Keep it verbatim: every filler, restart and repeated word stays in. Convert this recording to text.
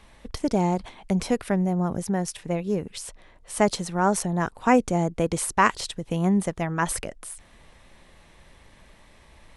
the dead and took from them what was most for their use. Such as were also not quite dead they dispatched with the ends of their muskets.